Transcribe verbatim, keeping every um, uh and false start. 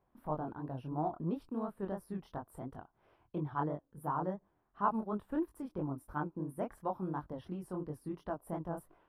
fordern Engagement nicht nur für das Südstadtcenter. In Halle-Saale haben rund fünfzig Demonstranten sechs Wochen nach der Schließung des Südstadtcenters